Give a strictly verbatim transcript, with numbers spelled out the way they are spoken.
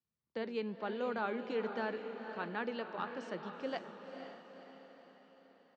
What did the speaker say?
Doctor என் பல்லோட அழுக்கு எடுத்தாரு. கண்ணாடில பார்க்க சகிக்கல.